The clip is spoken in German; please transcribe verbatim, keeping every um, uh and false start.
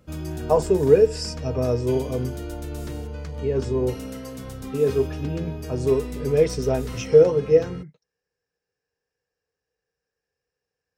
Auch so Riffs, aber so ähm, eher so eher so clean. Also um ehrlich zu sein, ich höre gern